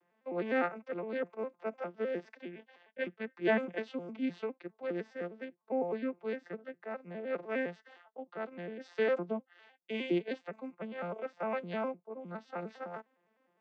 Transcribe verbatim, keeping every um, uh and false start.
Lo voy a, te lo voy a tratar de describir. El pepián es un guiso que puede ser de pollo, puede ser de carne de res o carne de cerdo y está acompañado, está bañado por una salsa